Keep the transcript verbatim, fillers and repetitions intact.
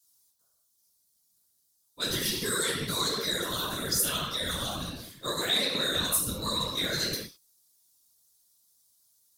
Whether you're in North Carolina or South Carolina or anywhere else in the world, you're the